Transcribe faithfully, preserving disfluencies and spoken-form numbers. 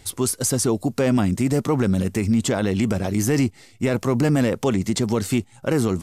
spus să se ocupe mai întâi de problemele tehnice ale liberalizării, iar problemele politice vor fi rezolvate